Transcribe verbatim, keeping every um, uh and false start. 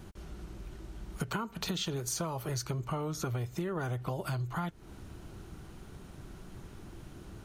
The competition itself is composed of a theoretical and practical